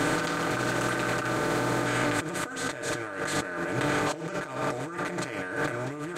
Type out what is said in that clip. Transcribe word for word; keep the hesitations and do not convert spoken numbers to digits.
For the first test in our experiment, hold the cup over a container and remove your